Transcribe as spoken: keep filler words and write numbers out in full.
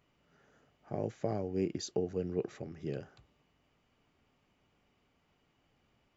how far away is Owen Road from here